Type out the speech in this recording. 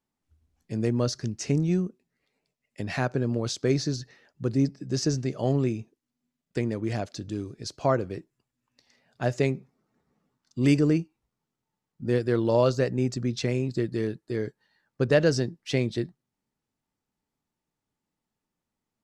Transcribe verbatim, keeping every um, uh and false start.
and they must continue and happen in more spaces. But these, this isn't the only thing that we have to do. It's part of it. I think legally, there, there are laws that need to be changed. There, there, there, but that doesn't change it.